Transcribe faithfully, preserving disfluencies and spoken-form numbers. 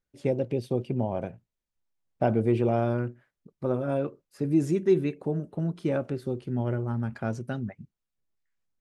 que é da pessoa que mora. Sabe, eu vejo lá, fala, ah, eu- você visita e vê como, como que é a pessoa que mora lá na casa também.